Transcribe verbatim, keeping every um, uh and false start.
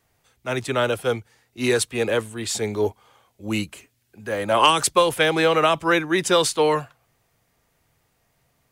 ninety-two point nine F M, E S P N, every single weekday. Now, Oxbow, family-owned and operated retail store.